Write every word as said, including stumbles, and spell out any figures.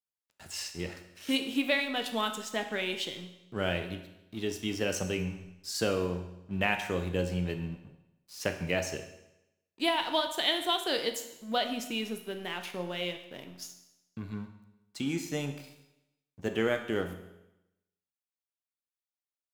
That's, yeah. He he very much wants a separation. Right. He, he just views it as something so natural he doesn't even second guess it. Yeah, well, it's and it's also, it's what he sees as the natural way of things. Mm-hmm. Do you think the director of